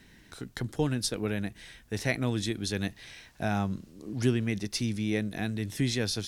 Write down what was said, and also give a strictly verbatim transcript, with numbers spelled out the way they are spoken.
c- components that were in it, the technology that was in it, um, really made the T V and, and enthusiasts of